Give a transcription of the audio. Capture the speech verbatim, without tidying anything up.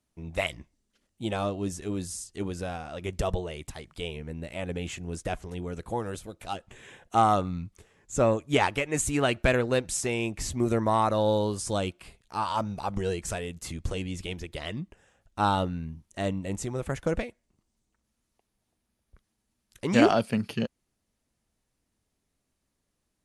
then. You know, it was it was it was a like a double A type game, and the animation was definitely where the corners were cut. Um, so yeah, getting to see like better lip sync, smoother models, like I'm I'm really excited to play these games again, um, and and see them with a fresh coat of paint. And yeah, you? I think. Yeah.